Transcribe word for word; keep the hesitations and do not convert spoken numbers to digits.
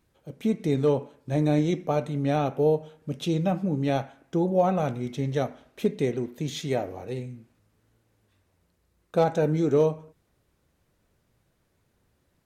အပြစ်တင်သောနိုင်ငံရေးပါတီများအပေါ်မကျေနပ်မှုများတိုးပွားလာနေခြင်းကြောင့်ဖြစ်တယ်လို့သိရှိရပါတယ်။ကာတာမြို့တော်